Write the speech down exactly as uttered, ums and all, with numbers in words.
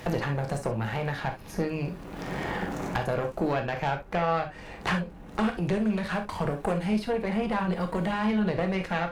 เดี๋ยวทางเราจะส่งมาให้นะครับซึ่งอาจจะรบกวนนะครับก็ทางอ๋ออีกเรื่องหนึ่งนะครับขอรบกวนให้ช่วยไปให้ดาวใน Agoda ให้เราหน่อยได้ไหมครับ